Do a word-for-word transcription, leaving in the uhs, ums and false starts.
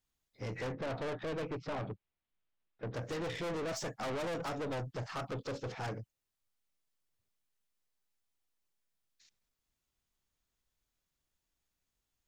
يعني انت يعتبر كده بدك تساعده. انت بتعمل خير لنفسك اولا قبل ما تتحط الطفل في حاجه.